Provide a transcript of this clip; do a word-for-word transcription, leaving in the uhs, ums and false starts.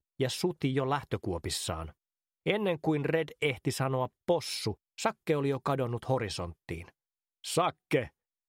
ja suti jo lähtökuopissaan. Ennen kuin Red ehti sanoa possu, Sakke oli jo kadonnut horisonttiin. Sakke,